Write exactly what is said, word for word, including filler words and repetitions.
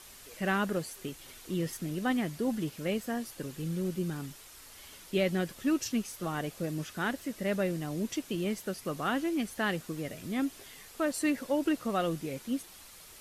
hrabrosti i osnivanja dubljih veza s drugim ljudima. Jedna od ključnih stvari koje muškarci trebaju naučiti jest oslobađanje starih uvjerenja koja su ih oblikovala u djetinjstvu